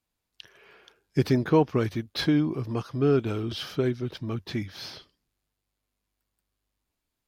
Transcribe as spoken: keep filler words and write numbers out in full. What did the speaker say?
It incorporated two of McMurdo's favorite motifs.